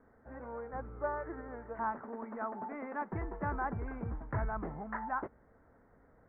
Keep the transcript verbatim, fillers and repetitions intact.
اخويا وغيرك انت ماليش كلامهم لا